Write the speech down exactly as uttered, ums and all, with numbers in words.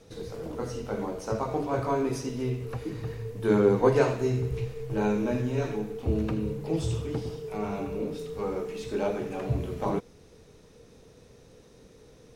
Ça va principalement être ça. Par contre, on va quand même essayer de regarder la manière dont on construit un monstre, puisque là, évidemment, on ne parle